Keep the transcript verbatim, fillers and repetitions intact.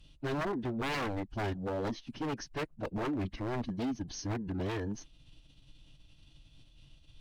"My lord de Warr," replied Wallace, "you can expect but one return to these absurd demands."